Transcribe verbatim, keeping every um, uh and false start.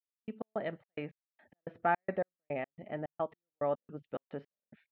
people in place that aspire their brand and the healthier world it was built to serve.